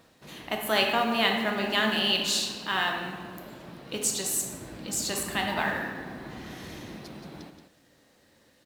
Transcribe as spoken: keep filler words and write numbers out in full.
It's like, oh man, from a young age, um, it's just, it's just kind of our